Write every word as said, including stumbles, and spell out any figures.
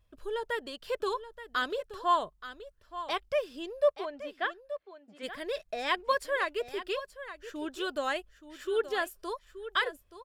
নির্ভুলতা দেখে তো আমি থ। একটা হিন্দু পঞ্জিকা যেখানে এক বছর আগে থেকে সূর্যোদয়, সূর্যাস্ত আর